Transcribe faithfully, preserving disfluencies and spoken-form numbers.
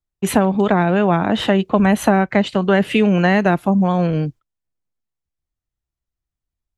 Missão rural, eu acho, aí começa a questão do F um, né, da Fórmula um.